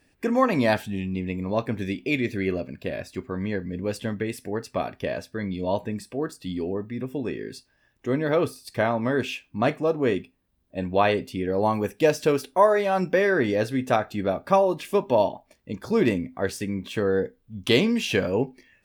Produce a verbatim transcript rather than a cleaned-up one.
Good morning, afternoon, and evening, and welcome to the eighty-three eleven Cast, your premier Midwestern-based sports podcast, bringing you all things sports to your beautiful ears. Join your hosts, Kyle Mersch, Mike Ludwig, and Wyatt Teeter, along with guest host Ariane Barry, as we talk to you about college football, including our signature game show,